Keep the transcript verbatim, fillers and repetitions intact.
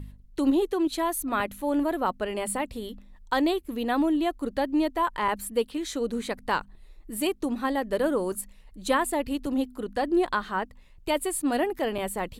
तुम्ही तुमच्या स्मार्टफोनवर वापरण्यासाठी अनेक विनामूल्य कृतज्ञता ॲप्स देखील शोधू शकता, जे तुम्हाला दररोज ज्यासाठी तुम्ही कृतज्ञ आहात त्याचे स्मरण करण्यासाठी